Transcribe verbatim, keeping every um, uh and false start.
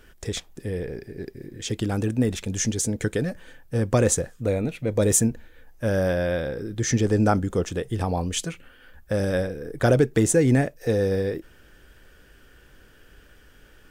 teş, e, şekillendirdiğine ilişkin düşüncesinin kökeni e, Bares'e dayanır ve Bares'in e, düşüncelerinden büyük ölçüde ilham almıştır. E, Garabet Bey ise yine e,